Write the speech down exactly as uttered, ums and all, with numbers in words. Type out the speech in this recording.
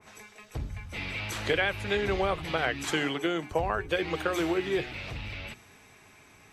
Good afternoon and welcome back to Lagoon Park. Dave McCurley with you.